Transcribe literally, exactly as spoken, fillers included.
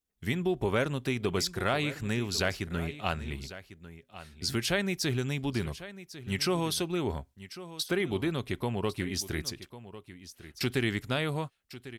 Він був повернутий до безкраїх нив Західної Англії. Звичайний цегляний будинок. Нічого особливого. Старий будинок, якому років із тридцять. Чотири вікна його